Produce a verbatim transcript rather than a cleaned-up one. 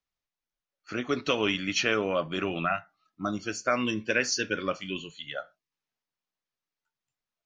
Frequentò il liceo a Verona, manifestando interesse per la filosofia.